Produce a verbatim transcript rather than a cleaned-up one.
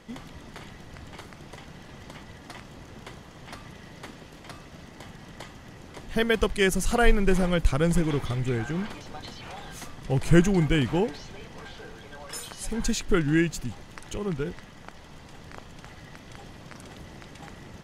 헬멧 덮개에서 살아있는 대상을 다른 색으로 강조해줌. 어 개좋은데 이거? 생체 식별 유에이치디 쩌는데?